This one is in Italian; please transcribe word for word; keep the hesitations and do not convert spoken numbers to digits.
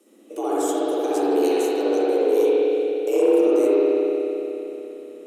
E poi sotto casa mia, sotto l'Airbnb, entro dentro